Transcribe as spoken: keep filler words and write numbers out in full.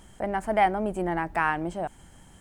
เป็นนักแสดงต้องมีจินตนาการไม่ใช่หรอ